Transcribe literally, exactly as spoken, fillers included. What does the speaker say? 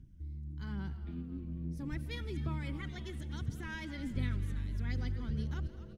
Uh, so my family's bar, it had like its upsides and its downsides, right? Like on the up